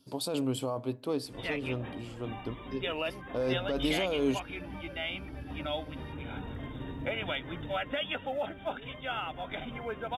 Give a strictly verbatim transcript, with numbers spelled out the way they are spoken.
C'est pour ça que je me suis rappelé de toi et c'est pour yeah, ça que je viens, je viens de te demander. Dylan, euh, Dylan, bah déjà, yeah, euh, fucking, your name, you know, with, anyway, we, I take you for one fucking job, okay? You was a